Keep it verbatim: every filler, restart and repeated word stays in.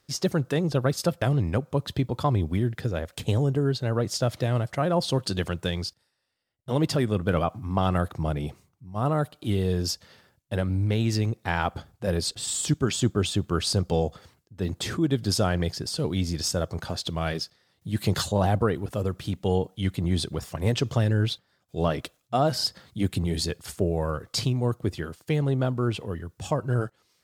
these different things. I write stuff down in notebooks. People call me weird because I have calendars and I write stuff down. I've tried all sorts of different things. Now, let me tell you a little bit about Monarch Money. Monarch is an amazing app that is super, super, super simple. The intuitive design makes it so easy to set up and customize. You can collaborate with other people. You can use it with financial planners like us. You can use it for teamwork with your family members or your partner.